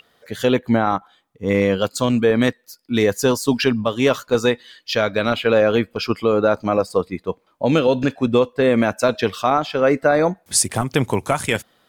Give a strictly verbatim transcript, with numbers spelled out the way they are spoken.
כחלק מהרצון באמת לייצר סוג של בריח כזה, שההגנה של היריב פשוט לא יודעת מה לעשות איתו. עומר, עוד נקודות מהצד שלך שראית היום? סיכמתם כל כך יפה.